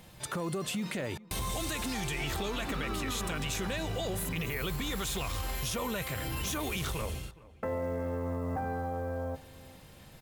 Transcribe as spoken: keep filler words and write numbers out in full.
co dot u k. Ontdek nu de Iglo lekkerbekjes, traditioneel of in heerlijk bierbeslag. Zo lekker, zo Iglo.